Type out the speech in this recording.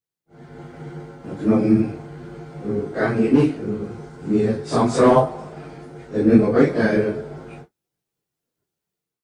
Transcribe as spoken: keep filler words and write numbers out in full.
ក្នុងការងារនេះវាសមស្របទៅនឹងអ្វីដែល